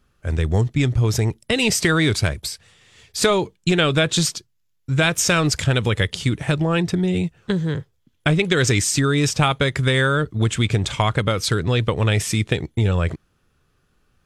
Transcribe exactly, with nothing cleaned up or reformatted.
and they won't be imposing any stereotypes. So, you know, that just, that sounds kind of like a cute headline to me. Mm-hmm. I think there is a serious topic there, which we can talk about certainly. But when I see things, you know, like